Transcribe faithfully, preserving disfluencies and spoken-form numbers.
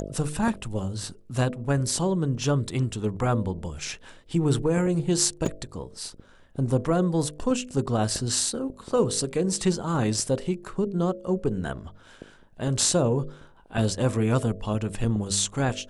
The fact was that when Solomon jumped into the bramble bush, he was wearing his spectacles, and the brambles pushed the glasses so close against his eyes that he could not open them. And so, as every other part of him was scratched